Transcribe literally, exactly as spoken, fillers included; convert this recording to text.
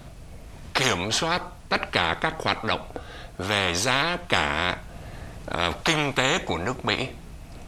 kiểm soát tất cả các hoạt động về giá cả uh, kinh tế của nước Mỹ.